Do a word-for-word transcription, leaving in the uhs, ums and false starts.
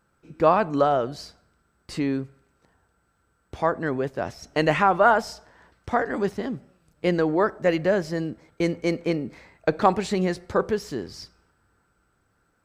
God loves to partner with us and to have us partner with him in the work that he does in, in, in, in accomplishing his purposes.